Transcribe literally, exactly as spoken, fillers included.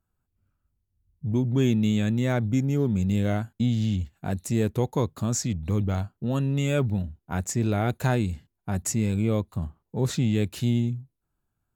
Gbogbo ènìyàn ni a bí ní òmìnira, iyì àti ẹ̀tọ́ kọ̀ọ̀kan sì dọ́gba. Wọ́n ní ẹ̀bùn àti làákàyè àti ẹ̀rí ọkàn, ó sì yẹ kí